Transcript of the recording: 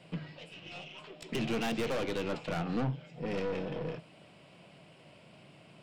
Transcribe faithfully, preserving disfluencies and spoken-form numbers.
Il giornale di Roma che era l'altro anno, eh,